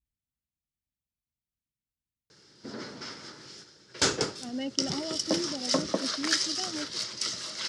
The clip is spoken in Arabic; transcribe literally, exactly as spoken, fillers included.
فاهماكِ، لأ هو في درجات كتير كده ممكن